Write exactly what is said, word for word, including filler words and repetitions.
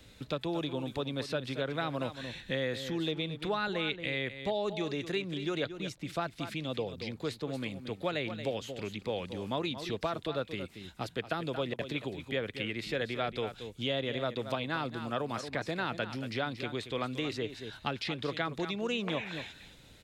con un po' di messaggi che arrivavano eh, sull'eventuale eh, podio dei tre migliori acquisti fatti fino ad oggi, in questo momento. Qual è il vostro di podio? Maurizio, parto da te, aspettando poi gli altri colpi, eh, perché ieri sera è arrivato, ieri è arrivato Wijnaldum, una Roma scatenata, aggiunge anche questo olandese al centrocampo di Mourinho.